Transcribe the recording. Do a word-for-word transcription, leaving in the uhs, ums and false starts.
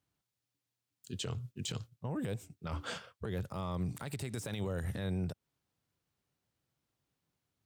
You're chilling. You're chilling. Oh, we're good. No, we're good. Um, I could take this anywhere, and